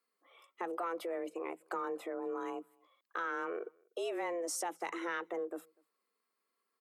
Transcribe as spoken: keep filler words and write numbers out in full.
have gone through everything I've gone through in life. Um, even the stuff that happened before